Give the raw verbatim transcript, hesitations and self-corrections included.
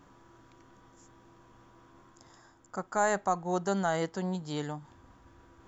какая погода на эту неделю